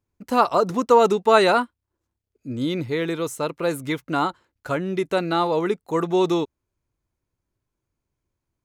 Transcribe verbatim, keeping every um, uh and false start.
ಎಂಥ ಅದ್ಭುತ್ವಾದ್ ಉಪಾಯ! ನೀನ್ ಹೇಳಿರೋ ಸರ್ಪ್ರೈಸ್ ಗಿಫ್ಟ್ನ ಖಂಡಿತ ನಾವ್ ಅವ್ಳಿಗ್ ಕೊಡ್ಬೋದು.